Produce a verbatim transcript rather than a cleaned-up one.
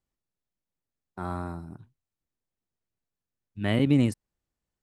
हाँ, मैं भी नहीं।